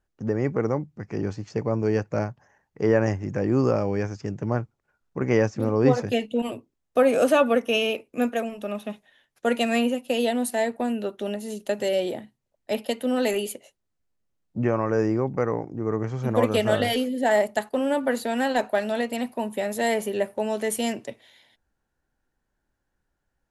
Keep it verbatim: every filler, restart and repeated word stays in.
de mí, perdón, pues que yo sí sé cuando ella está, ella necesita ayuda o ella se siente mal, porque ella sí me lo dice. Porque tú, porque, o sea, porque me pregunto, no sé, ¿por qué me dices que ella no sabe cuando tú necesitas de ella? Es que tú no le dices. Yo no le digo, pero yo creo que eso se ¿Y por nota, qué no le ¿sabes? dices? O sea, estás con una persona a la cual no le tienes confianza de decirles cómo te sientes.